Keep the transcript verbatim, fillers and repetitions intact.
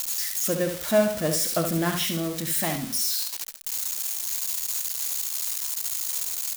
for the purpose of national defense.